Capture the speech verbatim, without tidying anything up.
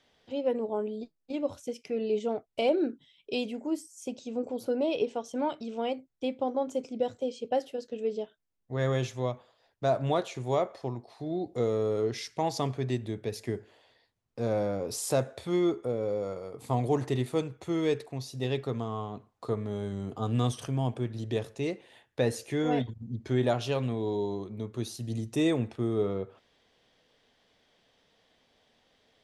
arrive à nous rendre li- libres, c'est ce que les gens aiment, et du coup, c'est qu'ils vont consommer, et forcément, ils vont être dépendants de cette liberté. Je sais pas si tu vois ce que je veux dire. Ouais, ouais, je vois. Bah, moi, tu vois, pour le coup, euh, je pense un peu des deux parce que euh, ça peut. euh, Enfin, en gros, le téléphone peut être considéré comme un, comme, euh, un instrument un peu de liberté parce que Ouais, il il peut élargir nos, nos possibilités. On peut. euh,